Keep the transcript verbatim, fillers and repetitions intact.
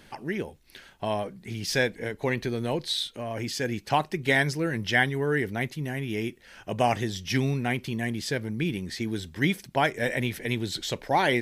not real. Uh, he said, according to the notes, uh, he said he talked to Gansler in January of nineteen ninety-eight about his June nineteen ninety-seven meetings. He was briefed by, and he and he was surprised